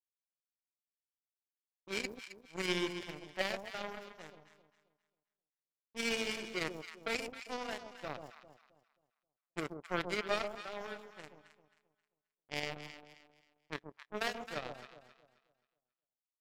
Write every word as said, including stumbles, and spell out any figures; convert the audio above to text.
If we confess our sins, He is faithful and just to forgive us our sins and to cleanse us